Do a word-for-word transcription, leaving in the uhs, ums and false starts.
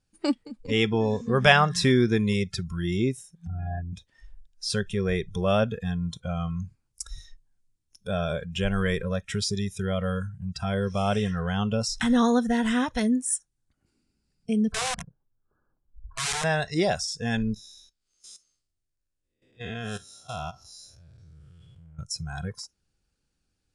able, we're bound to the need to breathe and circulate blood and um, uh, generate electricity throughout our entire body and around us. And all of that happens in the... Uh, yes, and... Uh, uh, that's somatics.